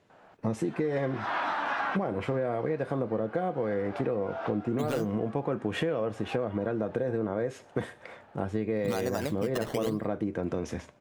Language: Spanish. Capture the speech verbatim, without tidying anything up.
Así que, bueno, yo voy a, voy a ir dejando por acá porque quiero continuar un, un poco el pusheo, a ver si llego a Esmeralda tres de una vez. Así que vale, vale. me voy a ir a jugar un ratito entonces.